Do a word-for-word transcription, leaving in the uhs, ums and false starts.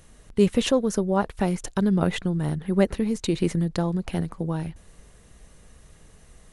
The official was a white-faced, unemotional man who went through his duties in a dull, mechanical way.